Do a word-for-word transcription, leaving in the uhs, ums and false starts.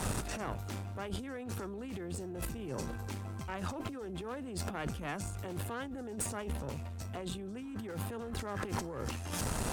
health by hearing from leaders in the field. I hope you enjoy these podcasts and find them insightful as you lead your philanthropic work.